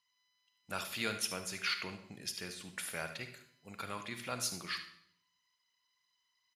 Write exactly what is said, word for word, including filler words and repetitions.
Nach vierundzwanzig Stunden ist der Sud fertig und kann auf die Pflanzen gesprochen werden.